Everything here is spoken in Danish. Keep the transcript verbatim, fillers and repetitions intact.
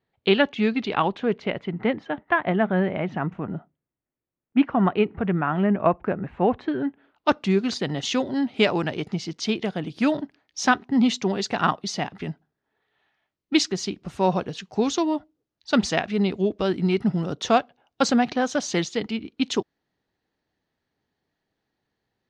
eller dyrke de autoritære tendenser, der allerede er i samfundet. Vi kommer ind på det manglende opgør med fortiden og dyrkelse af nationen herunder etnicitet og religion, samt den historiske arv i Serbien. Vi skal se på forholdet til Kosovo, som Serbien erobrede i nitten tolv og som erklærede sig selvstændigt i to.